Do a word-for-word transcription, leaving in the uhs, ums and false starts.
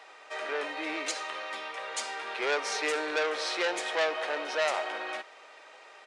Prendi che il cielo si è alcanzato.